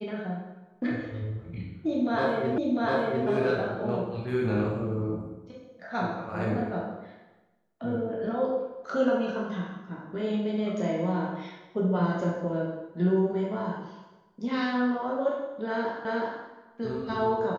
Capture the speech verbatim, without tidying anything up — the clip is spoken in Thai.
นะคะ อืม หิมะเลยนะหิมะเลยนะคะแบบว่าโอ้ นกมันลื่นนะเนาะเออจริงค่ะอันตรายเหมือนกันแล้วมันแบบเออเออแล้วคือเรามีคำถามค่ะไม่ไม่แน่ใจว่าคุณวาจะพอรู้ไหมว่ายางล้อรถละละอืเรามกับ